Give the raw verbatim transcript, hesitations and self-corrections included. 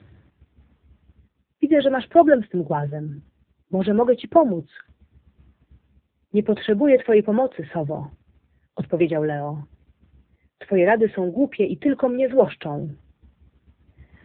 Widzę, że masz problem z tym głazem. Może mogę ci pomóc? Nie potrzebuję twojej pomocy, sowo, odpowiedział Leo. Twoje rady są głupie i tylko mnie złoszczą.